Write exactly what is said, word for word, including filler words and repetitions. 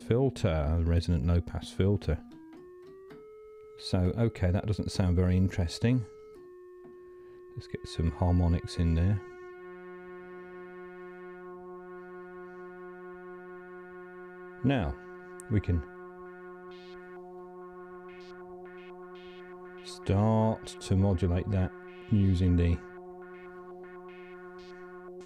filter, resonant low pass filter. So okay, that doesn't sound very interesting. Let's get some harmonics in there. Now we can start to modulate that using the